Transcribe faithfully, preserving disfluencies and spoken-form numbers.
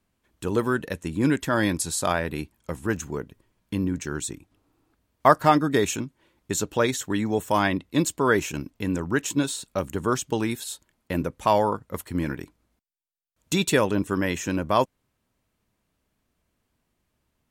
delivered at the Unitarian Society of Ridgewood in New Jersey. Our congregation is a place where you will find inspiration in the richness of diverse beliefs and the power of community. Detailed information about